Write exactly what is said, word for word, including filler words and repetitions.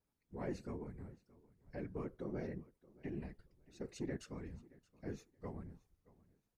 Vice Governor Alberto Varela Tilnak succeeded Soria as governor.